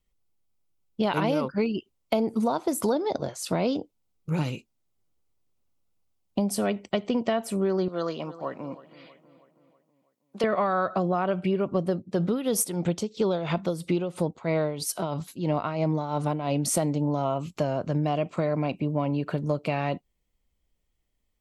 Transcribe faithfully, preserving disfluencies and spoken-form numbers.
Yeah, I know, agree. And love is limitless, right? Right. And so I, I think that's really, really important. There are a lot of beautiful, the, the Buddhists in particular have those beautiful prayers of, you know, I am love and I am sending love. The, the metta prayer might be one you could look at.